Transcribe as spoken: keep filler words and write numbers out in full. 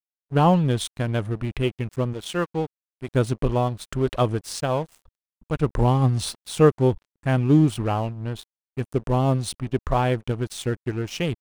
Roundness can never be taken from the circle because it belongs to it of itself, but a bronze circle can lose roundness if the bronze be deprived of its circular shape.